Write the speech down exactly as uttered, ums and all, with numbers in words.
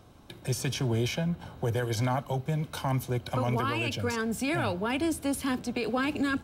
a situation where there is not open conflict but among the religions. But why at ground zero? Yeah. Why does this have to be, why not